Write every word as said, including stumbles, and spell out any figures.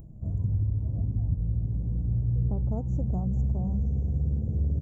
пока цыганская